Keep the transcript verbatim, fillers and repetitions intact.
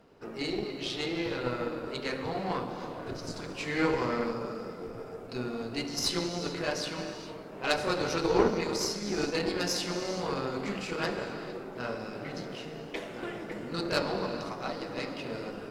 Et j'ai euh, également une petite structure euh, de, d'édition, de création, à la fois de jeux de rôle, mais aussi euh, d'animation euh, culturelle, euh, ludique, notamment dans le travail avec euh,